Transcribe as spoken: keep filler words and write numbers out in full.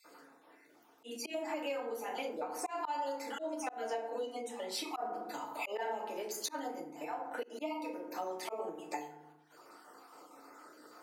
이재용 회계연구사는 역사관을 들어오자마자 보이는 전시관부터 관람하기를 추천하는데요. 그 이야기부터 들어봅니다.